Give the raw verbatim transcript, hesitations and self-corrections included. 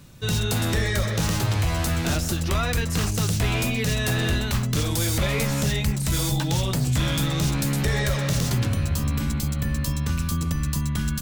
Yeah. As the driver tests our speeding, but we're racing towards doom. Yeah.